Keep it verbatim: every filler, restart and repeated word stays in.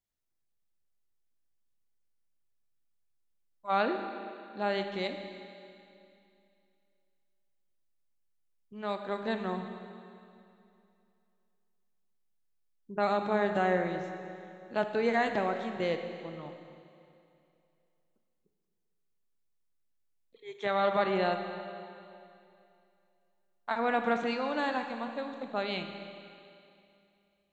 ¿Cuál? ¿La de qué? No, creo que no. The Vampire Diaries. ¿La tuya es The Walking Dead o no? Y qué barbaridad. Ah, bueno, pero si digo una de las que más te gusta, está bien.